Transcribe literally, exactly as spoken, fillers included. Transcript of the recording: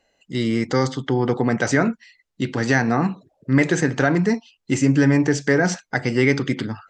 y toda tu, tu documentación y pues ya, ¿no? Metes el trámite y simplemente esperas a que llegue tu título.